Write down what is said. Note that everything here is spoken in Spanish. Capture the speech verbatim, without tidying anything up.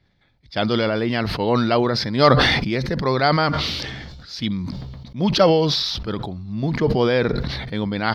Echándole la leña al fogón, Laura Senior. Y este programa sin mucha voz, pero con mucho poder, en homenaje